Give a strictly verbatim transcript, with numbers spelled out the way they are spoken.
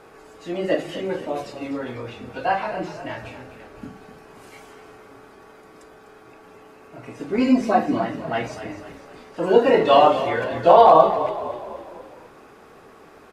So it means that fewer thoughts, fewer emotions. But that happens naturally. Okay, so breathing's life and life, lifespan. So we look at a dog here. A dog